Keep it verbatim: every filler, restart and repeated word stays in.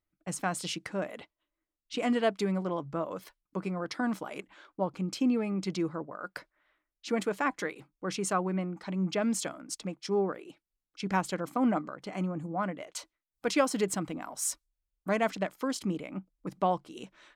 as fast as she could. She ended up doing a little of both, booking a return flight while continuing to do her work. She went to a factory where she saw women cutting gemstones to make jewelry. She passed out her phone number to anyone who wanted it. But she also did something else. Right after that first meeting with Balke,